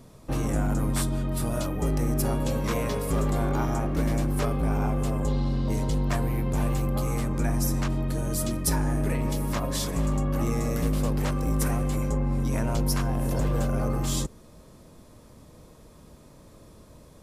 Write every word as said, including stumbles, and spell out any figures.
Yeah, I don't fuck what they talking. Yeah, fuck her, I bad, fuck her, I roll. Yeah, everybody get blasted, cause we tired. They fuck shit. Yeah, fuck what they talking. Yeah, I'm tired of the other shit.